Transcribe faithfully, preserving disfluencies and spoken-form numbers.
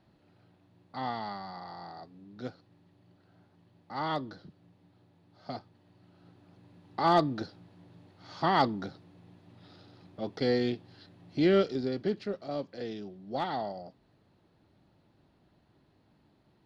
Ag, ag, ha, ag, hog. Okay, here is a picture of a wow.